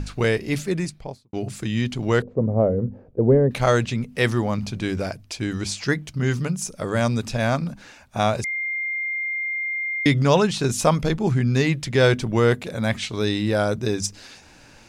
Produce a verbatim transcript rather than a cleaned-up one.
where if it is possible for you to work from home, that we're encouraging everyone to do that, to restrict movements around the town. Uh, we acknowledge there's some people who need to go to work and actually uh, there's